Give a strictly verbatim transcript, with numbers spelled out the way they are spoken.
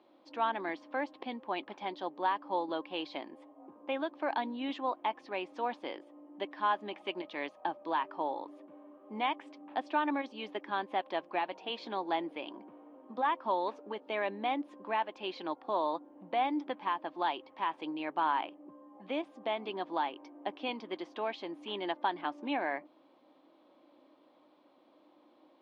astronomers first pinpoint potential black hole locations. They look for unusual X-ray sources, the cosmic signatures of black holes. Next, astronomers use the concept of gravitational lensing. Black holes, with their immense gravitational pull, bend the path of light passing nearby. This bending of light, akin to the distortion seen in a funhouse mirror,